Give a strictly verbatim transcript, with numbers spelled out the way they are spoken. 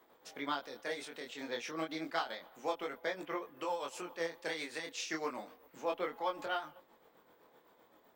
exprimate trei sute cincizeci și unu, din care voturi pentru două sute treizeci și unu, voturi contra